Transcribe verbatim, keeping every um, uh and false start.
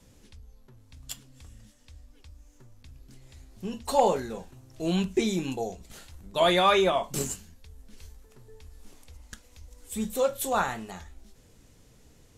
Mkholo, umpimbo, goyoyo, switsotswana.